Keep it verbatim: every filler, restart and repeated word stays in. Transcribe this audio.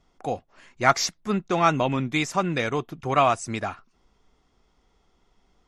고 약 십 분 동안 머문 뒤 선내로 돌아왔습니다.